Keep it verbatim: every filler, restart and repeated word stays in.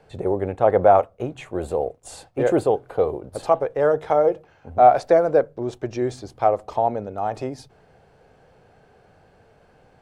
Today we're going to talk about H results, H yeah. result codes. A type of error code, mm-hmm. uh, a standard that was produced as part of C O M in the nineties.